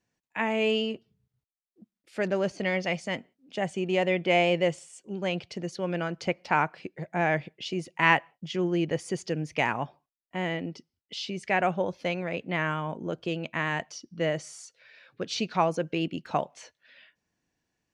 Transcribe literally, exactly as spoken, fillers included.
I for the listeners, I sent Jesse the other day this link to this woman on TikTok. Uh, she's at Julie the Systems Gal, and she's got a whole thing right now looking at this, what she calls a baby cult.